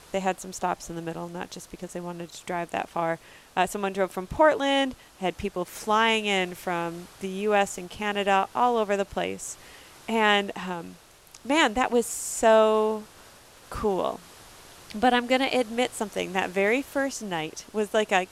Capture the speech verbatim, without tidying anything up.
they had some stops in the middle, not just because they wanted to drive that far. Uh, someone drove from Portland, had people flying in from the U S and Canada, all over the place. And um, man, that was so cool. But I'm going to admit something. That very first night was like a